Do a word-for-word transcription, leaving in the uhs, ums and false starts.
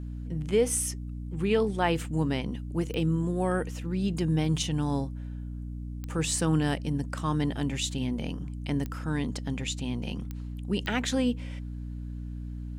this real-life woman with a more three-dimensional persona in the common understanding and the current understanding, we actually